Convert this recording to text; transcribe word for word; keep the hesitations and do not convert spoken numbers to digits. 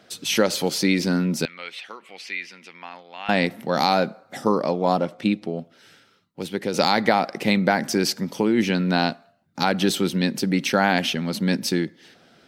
stressful seasons and most hurtful seasons of my life where I hurt a lot of people was because I got came back to this conclusion that I just was meant to be trash and was meant to